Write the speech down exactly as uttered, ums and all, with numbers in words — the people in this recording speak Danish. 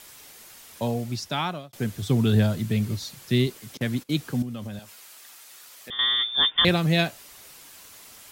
Og vi starter også med en personlighed her i Bengals. Det kan vi ikke komme ud om, han er. Det taler om her